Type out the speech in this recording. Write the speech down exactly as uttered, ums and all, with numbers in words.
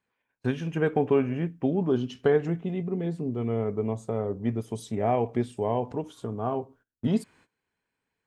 Se a gente não tiver controle de tudo, a gente perde o equilíbrio mesmo da, na- da nossa vida social, pessoal, profissional. Isso